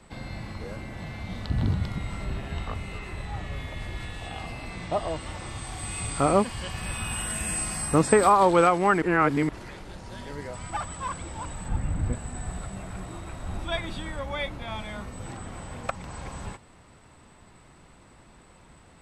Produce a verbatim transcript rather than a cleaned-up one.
Uh-oh. Uh-oh? Don't say uh-oh without warning. Here we go. Just making sure you're awake down there.